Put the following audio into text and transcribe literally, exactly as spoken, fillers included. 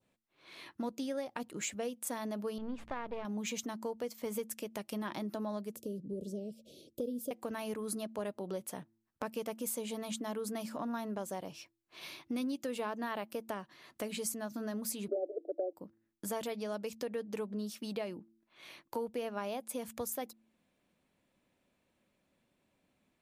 Motýly, ať už vejce nebo jiný stádia, můžeš nakoupit fyzicky taky na entomologických burzách, které se konají různě po republice. Pak je taky seženeš na různých online bazarech. Není to žádná raketa, takže si na to nemusíš brát hypotéku. Zařadila bych to do drobných výdajů. Koupě vajec je v podstatě